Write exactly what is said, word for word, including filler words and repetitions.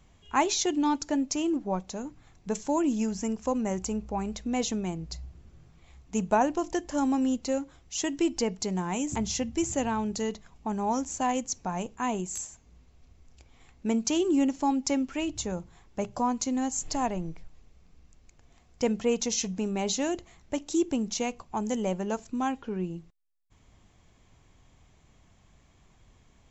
Ice should not contain water before using for melting point measurement. The bulb of the thermometer should be dipped in ice and should be surrounded on all sides by ice. Maintain uniform temperature by continuous stirring. Temperature should be measured by keeping check on the level of mercury.